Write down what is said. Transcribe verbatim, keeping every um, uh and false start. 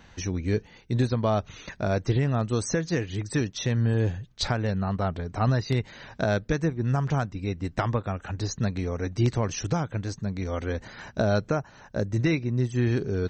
주요 인도선바 드링안조 서제 rigzu chemu chale nandare danashi pede namcha dige di dambakan contest nagi yore di thol shuda contest nagi yore ta didegi niju